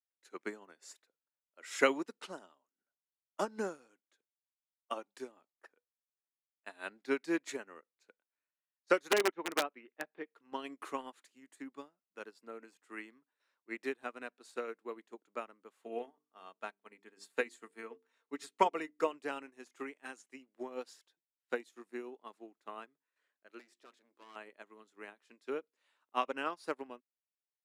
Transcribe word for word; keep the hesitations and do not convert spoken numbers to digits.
To be honest, a show with a clown, a nerd, a duck, and a degenerate. So today we're talking about the epic Minecraft YouTuber that is known as Dream. We did have an episode where we talked about him before, uh, back when he did his face reveal, which has probably gone down in history as the worst face reveal of all time, at least judging by everyone's reaction to it. Uh, but now, several months